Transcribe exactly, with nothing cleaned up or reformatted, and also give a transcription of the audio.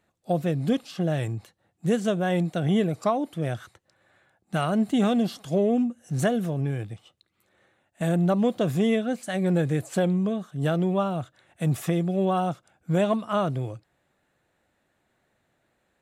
Of in Deutschland dieser Winter heel koud wird, dann die haben Strom selber nötig. Und da muss der Virus in Dezember, Januar und Februar warm andoen.